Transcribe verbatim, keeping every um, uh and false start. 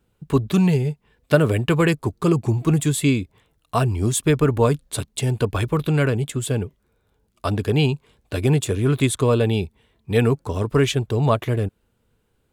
పొద్దున్నే తన వెంటబడే కుక్కల గుంపును చూసి ఆ న్యూస్ పేపర్ బాయ్ చచ్చేంత భయపడుతున్నాడని చూశాను, అందుకని తగిన చర్యలు తీసుకోవాలని నేను కార్పొరేషన్తో మాట్లాడాను.